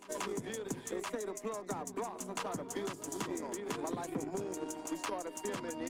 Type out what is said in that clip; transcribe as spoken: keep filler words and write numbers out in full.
They say the plug got blocks, I'm trying to build some shit. My life a movie, we started filming,